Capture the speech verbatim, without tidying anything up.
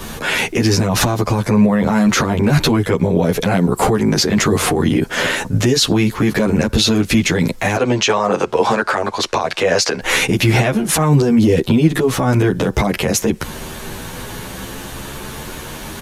It is now five o'clock in the morning. I am trying not to wake up my wife, and I'm recording this intro for you. This week, we've got an episode featuring Adam and John of the Bowhunter Chronicles podcast, and if you haven't found them yet, you need to go find their, their podcast. They